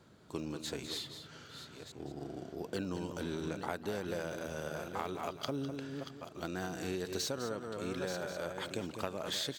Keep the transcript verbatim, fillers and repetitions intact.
كن متسيس، وأنه العدالة على الأقل أنا يتسرب إلى أحكام القضاء الشك